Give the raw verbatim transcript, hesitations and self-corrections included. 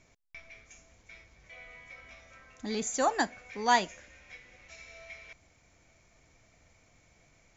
лисенок лайк